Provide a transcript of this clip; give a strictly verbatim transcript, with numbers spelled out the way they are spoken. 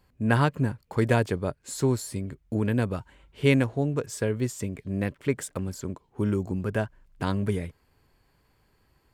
ꯅꯍꯥꯛꯅ ꯈꯣꯏꯗꯥꯖꯕ ꯁꯣꯁꯤꯡ ꯎꯅꯅꯕ ꯍꯦꯟꯅ ꯍꯣꯡꯕ ꯁꯔꯚꯤꯁꯁꯤꯡ ꯅꯦꯠꯐ꯭ꯂꯤꯛꯁ ꯑꯃꯁꯨꯡ ꯍꯨꯂꯨꯒꯨꯝꯕꯗ ꯇꯥꯡꯕ ꯌꯥꯏ꯫